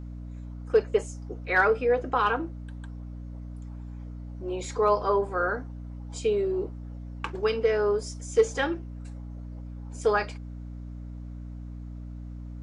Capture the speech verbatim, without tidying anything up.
click this arrow here at the bottom, and you scroll over to Windows System, select